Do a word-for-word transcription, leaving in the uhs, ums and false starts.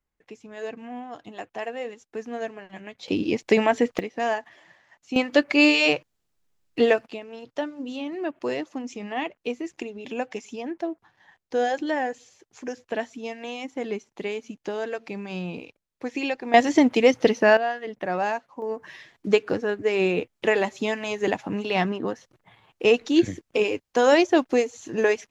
que si me duermo en la tarde, después no duermo en la noche y estoy más estresada. Siento que lo que a mí también me puede funcionar es escribir lo que siento. Todas las frustraciones, el estrés y todo lo que me, pues sí, lo que me hace sentir estresada del trabajo, de cosas de relaciones, de la familia, amigos, X, Sí. eh, todo eso pues lo